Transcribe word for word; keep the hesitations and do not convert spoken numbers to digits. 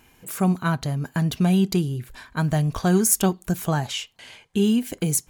from Adam and made Eve and then closed up the flesh. Eve is